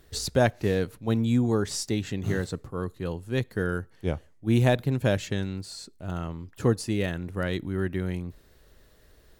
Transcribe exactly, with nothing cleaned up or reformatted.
perspective, when you were stationed here as a parochial vicar, yeah, we had confessions um, towards the end, right? We were doing